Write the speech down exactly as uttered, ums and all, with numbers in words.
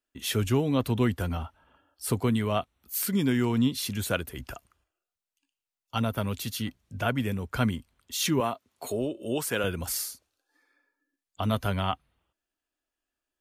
書状が届いたが、そこには次のように記されていた。あなたの父ダビデの神、主はこう仰せられます。あなたが